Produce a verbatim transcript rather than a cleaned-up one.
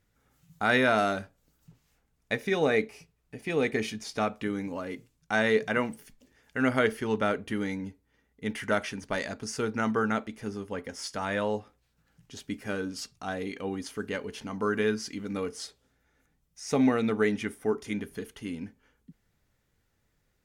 I uh, I feel like I feel like I should stop doing like I I don't I don't know how I feel about doing introductions by episode number, not because of like a style, just because I always forget which number it is, even though it's somewhere in the range of fourteen to fifteen.